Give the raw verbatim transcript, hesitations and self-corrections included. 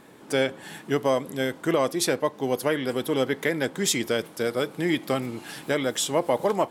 Juba külad ise pakuvad välja või tuleb ikka enne küsida, et nüüd on jälle üks vaba kolmapäev.